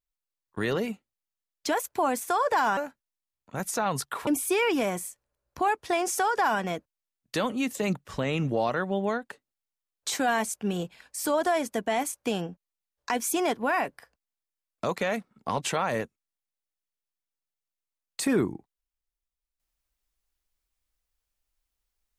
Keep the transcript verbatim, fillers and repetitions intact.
Really? Just pour soda. That sounds cool. I'm serious. Pour plain soda on it. Don't you think plain water will work? Trust me, soda is the best thing. I've seen it work. Okay, I'll try it. Two.